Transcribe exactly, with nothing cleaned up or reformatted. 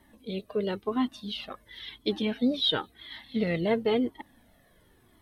et collaboratif et dirige le label